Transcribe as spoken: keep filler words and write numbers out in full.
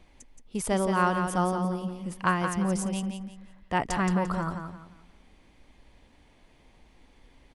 he said aloud and solemnly, his eyes moistening. That time will come.